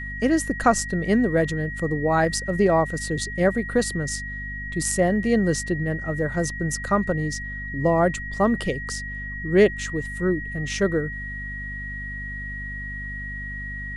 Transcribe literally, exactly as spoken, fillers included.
It is the custom in the regiment for the wives of the officers every Christmas to send the enlisted men of their husbands' companies large plum cakes, rich with fruit and sugar.